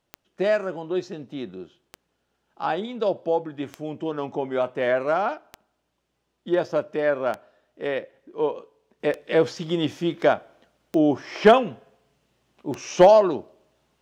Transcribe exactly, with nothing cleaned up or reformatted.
Terra com dois sentidos. Ainda o pobre defunto não comeu a terra, e essa terra é, é, é, significa o chão, o solo